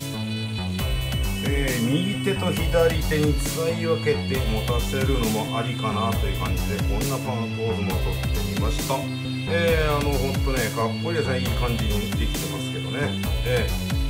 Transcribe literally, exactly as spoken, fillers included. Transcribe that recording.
えー、右手と左手に使い分けて持たせるのもありかなという感じで、こんなパンポーズも撮ってみました。えー、あのほんとねかっこいいですね。いい感じにできてますけどね。えー